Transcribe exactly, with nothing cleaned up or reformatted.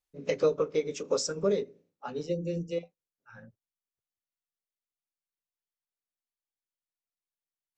একে অপরকে কিছু কোশ্চেন করে আর নিজেদের যে হ্যাঁ,